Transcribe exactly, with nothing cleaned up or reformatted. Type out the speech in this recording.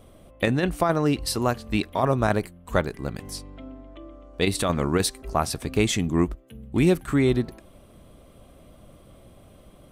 And then finally, select the automatic credit limits. Based on the risk classification group, we have created